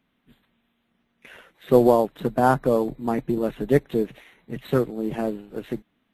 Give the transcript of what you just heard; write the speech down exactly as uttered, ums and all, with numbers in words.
So while tobacco might be less addictive, it certainly has a